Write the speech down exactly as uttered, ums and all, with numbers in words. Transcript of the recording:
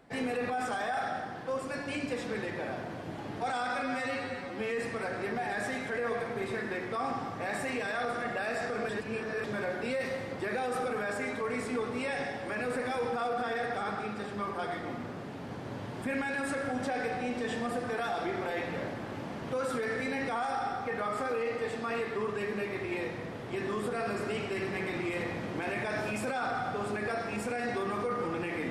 मेरे पास आया तो उसने तीन चश्मे लेकर आया और आकर मेरी मेज पर रख दिए। मैं ऐसे ही खड़े होकर पेशेंट देखता हूँ, ऐसे ही आया, उसने डायस पर में रख दिए, जगह उस पर वैसे ही थोड़ी सी होती है। मैंने उसे कहा उठा उठा यार, कहाँ तीन चश्मे उठा के दूँ। फिर मैंने उसे पूछा कि तीन चश्मों से तेरा अभिप्राय क्या है? तो उस व्यक्ति ने कहा कि डॉक्टर साहब एक चश्मा ये दूर देखने के लिए, ये दूसरा नज़दीक देखने के लिए। मैंने कहा तीसरा? तो उसने कहा तीसरा इन दोनों को ढूंढने के लिए।